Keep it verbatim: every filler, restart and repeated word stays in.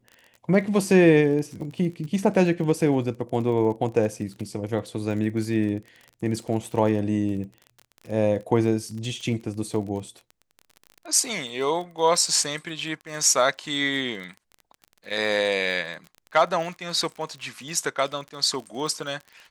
Como é que você. Que, que estratégia que você usa pra quando acontece isso? Quando você vai jogar com seus amigos e eles constroem ali é, coisas distintas do seu gosto? Assim, eu gosto sempre de pensar que é, cada um tem o seu ponto de vista, cada um tem o seu gosto, né?